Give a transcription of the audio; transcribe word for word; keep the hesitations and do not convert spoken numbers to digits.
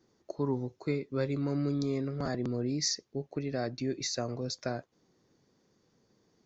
gukora ubukwe barimo Munyentwari Maurice wo kuri Radio Isango Star